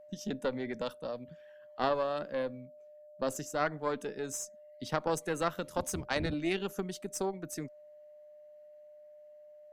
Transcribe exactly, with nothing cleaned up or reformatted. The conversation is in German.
nicht hinter mir gedacht haben. Aber ähm, was ich sagen wollte ist, ich habe aus der Sache trotzdem eine Lehre für mich gezogen, beziehungsweise